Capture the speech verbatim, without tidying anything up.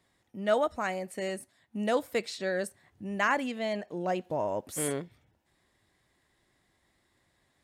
No appliances, no fixtures, not even light bulbs. Mm.